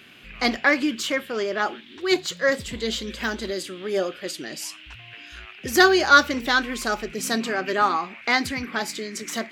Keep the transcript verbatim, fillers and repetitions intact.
and argued cheerfully about which Earth tradition counted as real Christmas. Zoe often found herself at the center of it all, answering questions, accepting